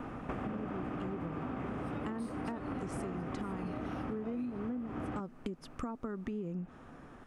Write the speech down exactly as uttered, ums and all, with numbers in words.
and at the same time within the limits of its proper being.